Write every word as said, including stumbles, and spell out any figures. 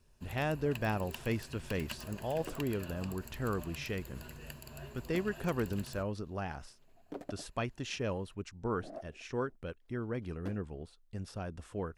had their battle face to face, and all three of them were terribly shaken. But they recovered themselves at last, despite the shells which burst at short but irregular intervals inside the fort.